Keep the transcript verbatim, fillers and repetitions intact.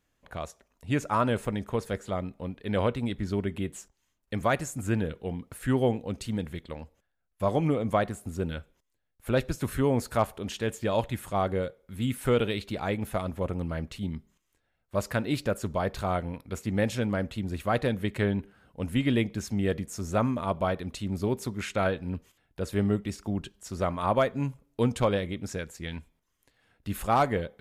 Podcast. Hier ist Arne von den Kurswechslern und in der heutigen Episode geht es im weitesten Sinne um Führung und Teamentwicklung. Warum nur im weitesten Sinne? Vielleicht bist du Führungskraft und stellst dir auch die Frage, wie fördere ich die Eigenverantwortung in meinem Team? Was kann ich dazu beitragen, dass die Menschen in meinem Team sich weiterentwickeln und wie gelingt es mir, die Zusammenarbeit im Team so zu gestalten, dass wir möglichst gut zusammenarbeiten und tolle Ergebnisse erzielen? Die Frage,